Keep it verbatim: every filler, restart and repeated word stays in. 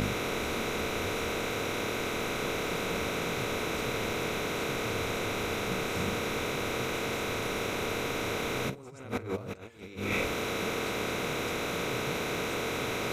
Buena pregunta.